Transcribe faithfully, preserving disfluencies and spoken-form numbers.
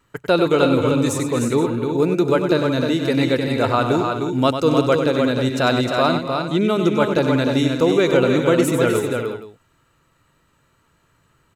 ಬಟ್ಟಲುಗಳನ್ನು ಹೊಂದಿಸಿಕೊಂಡು ಒಂದು ಬಟ್ಟಲಿನಲ್ಲಿ ಕೆನೆಗಟ್ಟಿದ ಹಾಲು, ಮತ್ತೊಂದು ಬಟ್ಟಲಿನಲ್ಲಿ ಚಾಲಿಪಾನ್, ಇನ್ನೊಂದು ಬಟ್ಟಲಿನಲ್ಲಿ ತೌವೆಗಳನ್ನು ಬಡಿಸಿದಳು.